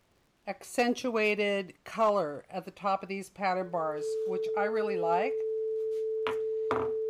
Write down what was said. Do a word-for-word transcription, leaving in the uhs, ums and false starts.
accentuated color at the top of these pattern bars, which I really like.